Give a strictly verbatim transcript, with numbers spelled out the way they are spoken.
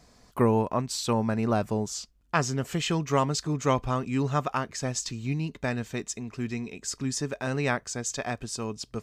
grow on so many levels. As an official Drama School Dropout, you'll have access to unique benefits including exclusive early access to episodes before